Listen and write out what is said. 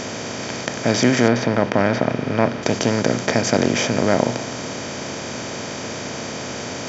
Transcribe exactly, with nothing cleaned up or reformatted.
As usual, Singaporeans are not taking the cancellation well.